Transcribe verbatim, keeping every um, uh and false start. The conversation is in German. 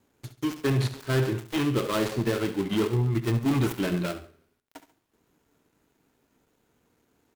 die Zuständigkeit in vielen Bereichen der Regulierung mit den Bundesländern.